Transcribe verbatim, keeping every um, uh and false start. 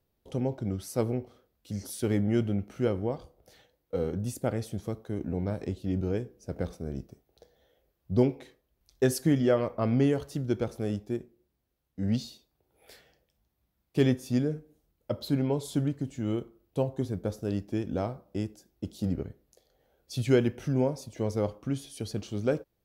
comportements que nous savons qu'il serait mieux de ne plus avoir euh, disparaissent une fois que l'on a équilibré sa personnalité. Donc, est-ce qu'il y a un, un meilleur type de personnalité? Oui. Quel est-il? Absolument celui que tu veux, tant que cette personnalité-là est équilibrée. Si tu veux aller plus loin, si tu veux en savoir plus sur cette chose-là,